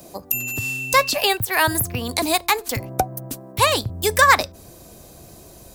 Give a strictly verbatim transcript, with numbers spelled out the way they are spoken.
Touch your answer on the screen and hit enter. Hey, you got it!